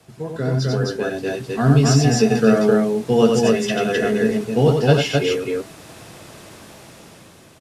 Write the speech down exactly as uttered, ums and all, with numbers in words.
Before guns were invented, armies used to throw bullets at each other and bullet touch shield you.